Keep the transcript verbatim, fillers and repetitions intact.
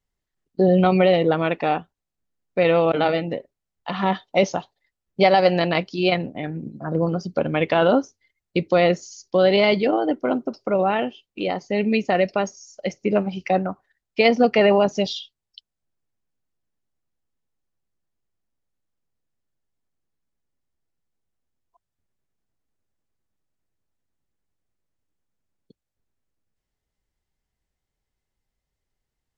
el nombre de la marca, pero la venden, ajá, esa, ya la venden aquí en, en algunos supermercados y pues podría yo de pronto probar y hacer mis arepas estilo mexicano. ¿Qué es lo que debo hacer?